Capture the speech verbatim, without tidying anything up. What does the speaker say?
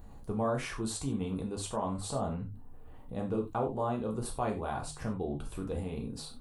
The marsh was steaming in the strong sun, and the outline of the spyglass trembled through the haze.